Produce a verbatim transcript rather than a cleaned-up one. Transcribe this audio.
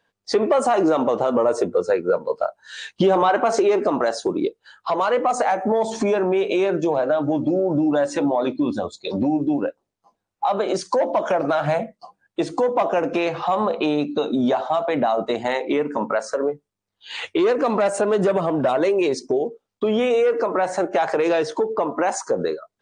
Simple सा example था, बड़ा सिंपल सा एग्जांपल था कि हमारे पास एयर कंप्रेस हो रही है, हमारे पास एटमॉस्फेयर में एयर जो है ना वो दूर दूर ऐसे मॉलिक्यूल्स हैं उसके दूर दूर है। अब इसको पकड़ना है, इसको पकड़ के हम एक यहां पे डालते हैं एयर कंप्रेसर में। एयर कंप्रेसर में जब हम डालेंगे इसको तो ये एयर कंप्रेसर क्या करेगा, इसको कंप्रेस कर देगा।